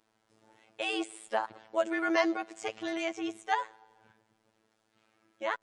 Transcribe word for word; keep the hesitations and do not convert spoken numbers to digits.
Easter. What do we remember particularly at Easter? Yeah?